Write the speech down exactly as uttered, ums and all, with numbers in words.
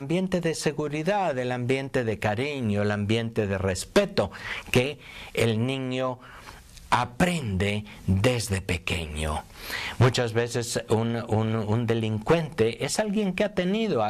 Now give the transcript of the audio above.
ambiente de seguridad, el ambiente de cariño, el ambiente de respeto que el niño aprende desde pequeño. Muchas veces un, un, un delincuente es alguien que ha tenido